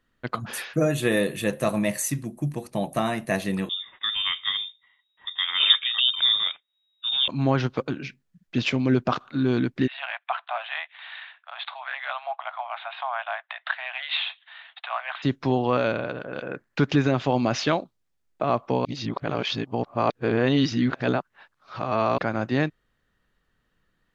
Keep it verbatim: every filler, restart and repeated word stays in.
En D'accord. tout cas, je, je te remercie beaucoup pour ton temps et ta générosité. Moi, je, peux- je- bien sûr, moi, le, par- le, le plaisir est partagé. Euh, Je trouve également que la conversation, elle a été très riche. Je te remercie pour euh, toutes les informations par rapport à Music Canadienne, canadienne.